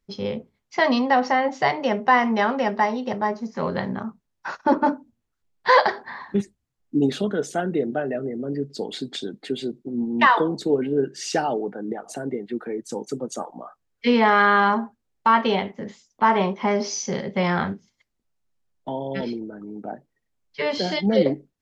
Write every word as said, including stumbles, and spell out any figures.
些，像领导三三点半、两点半、一点半就走人了。你说的三点半、两点半就走，是指就是嗯下午，工作日下午的两三点就可以走，这么早吗？对呀，八点这八点开始这样子，就哦，是明白明白。就是那那你